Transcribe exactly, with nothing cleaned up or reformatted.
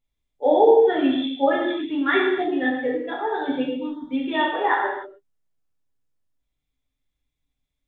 outras coisas que têm mais vitamina C do que a laranja, inclusive a goiaba.